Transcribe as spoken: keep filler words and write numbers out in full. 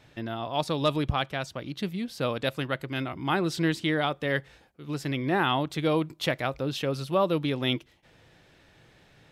And uh, also lovely podcasts by each of you. So I definitely recommend my listeners here out there listening now to go check out those shows as well. There'll be a link